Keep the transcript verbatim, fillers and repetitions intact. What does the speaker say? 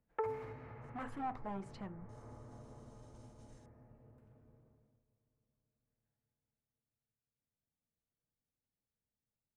Nothing pleased him.